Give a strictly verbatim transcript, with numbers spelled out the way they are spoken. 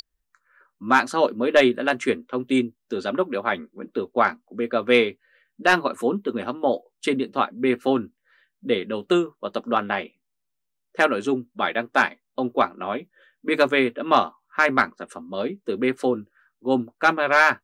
Mạng xã hội mới đây đã lan truyền thông tin từ giám đốc điều hành Nguyễn Tử Quảng của bê ca vê đang gọi vốn từ người hâm mộ trên điện thoại Bphone để đầu tư vào tập đoàn này. Theo nội dung bài đăng tải, ông Quảng nói bê ca vê đã mở hai mảng sản phẩm mới từ Bphone gồm camera